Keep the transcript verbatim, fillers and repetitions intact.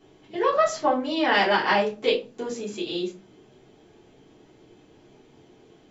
You know, cause for me right like I take two C C As